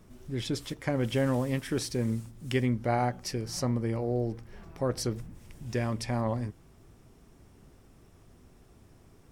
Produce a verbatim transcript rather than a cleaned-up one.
There's just kind of a general interest in getting back to some of the old parts of downtown.